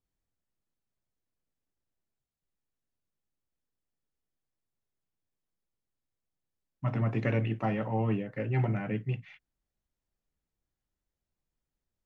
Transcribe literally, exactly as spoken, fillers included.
Matematika dan I P A ya. Oh ya, kayaknya menarik nih.